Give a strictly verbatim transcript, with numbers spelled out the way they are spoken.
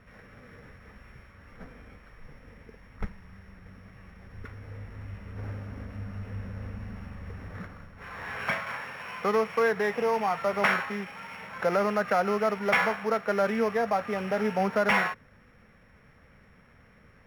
तो दोस्तों ये देख रहे हो माता का मूर्ति कलर होना चालू हो गया और लगभग पूरा कलर ही हो गया, बाकी अंदर भी बहुत सारे